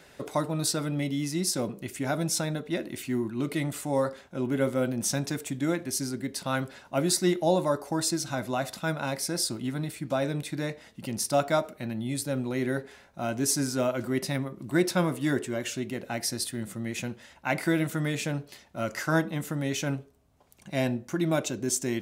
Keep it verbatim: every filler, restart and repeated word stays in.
Part one oh seven made easy. So if you haven't signed up yet, if you're looking for a little bit of an incentive to do it, this is a good time. Obviously, all of our courses have lifetime access. So even if you buy them today, you can stock up and then use them later. Uh, this is a great time, great time of year to actually get access to information, accurate information, uh, current information. And pretty much at this stage,